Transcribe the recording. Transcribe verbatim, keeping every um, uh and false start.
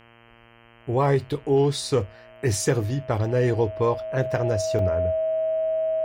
Whitehorse est servi par un aéroport international.